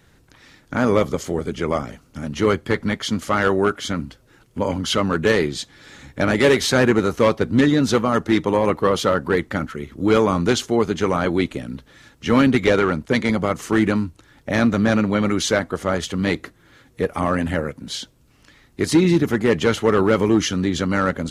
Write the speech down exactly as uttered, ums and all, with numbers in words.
I love the fourth of July. I enjoy picnics and fireworks and long summer days. And I get excited with the thought that millions of our people all across our great country will, on this fourth of July weekend, join together in thinking about freedom and the men and women who sacrificed to make it our inheritance. It's easy to forget just what a revolution these Americans